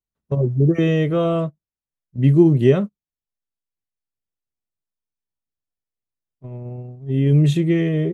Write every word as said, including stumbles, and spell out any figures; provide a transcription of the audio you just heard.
어 노래가 미국이야? 어 이 음식의